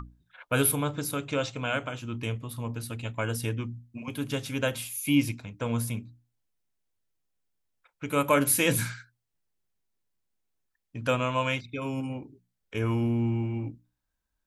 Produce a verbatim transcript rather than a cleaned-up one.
Mas eu sou uma pessoa que eu acho que a maior parte do tempo eu sou uma pessoa que acorda cedo, muito de atividade física. Então, assim, porque eu acordo cedo. Então, normalmente eu, eu